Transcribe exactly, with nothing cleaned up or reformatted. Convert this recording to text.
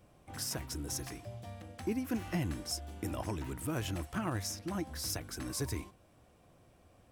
Sex and the City. It even ends in the Hollywood version of Paris like Sex and the City.